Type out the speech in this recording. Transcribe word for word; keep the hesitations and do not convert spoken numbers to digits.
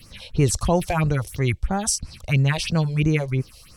He is co-founder of Free Press, a national media re-